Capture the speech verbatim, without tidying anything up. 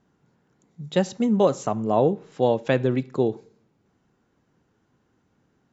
Jasmine bought Sam Lau for Federico